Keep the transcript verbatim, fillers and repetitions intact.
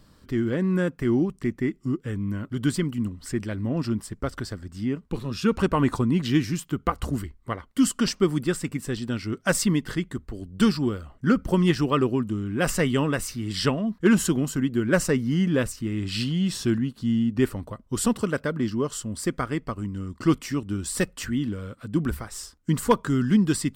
T E N, T O T T E N. Le deuxième du nom, c'est de l'allemand, je ne sais pas ce que ça veut dire. Pourtant, je prépare mes chroniques, j'ai juste pas trouvé. Voilà. Tout ce que je peux vous dire, c'est qu'il s'agit d'un jeu asymétrique pour deux joueurs. Le premier jouera le rôle de l'assaillant, l'assiégeant, et le second celui de l'assailli, l'assiégi, celui qui défend quoi. Au centre de la table, les joueurs sont séparés par une clôture de sept tuiles à double face. Une fois que l'une de ces